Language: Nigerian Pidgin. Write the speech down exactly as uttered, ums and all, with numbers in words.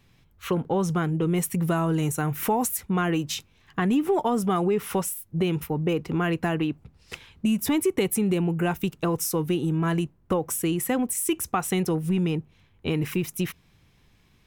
from husband, domestic violence and forced marriage, and even husband wey forced them for bed, marital rape. The twenty thirteen Demographic Health Survey in Mali talks say seventy-six percent of women and fifty